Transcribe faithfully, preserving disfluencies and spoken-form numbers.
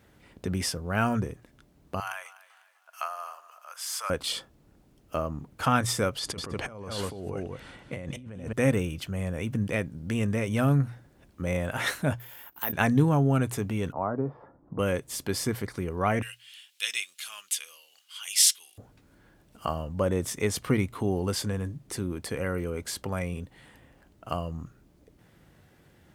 to be surrounded by um, such um, concepts to propel us forward. And even at that age, man, even at being that young, man, I, I knew I wanted to be an artist, but specifically a writer. That didn't come till high school. Um, but it's it's pretty cool listening to to Ariel explain um,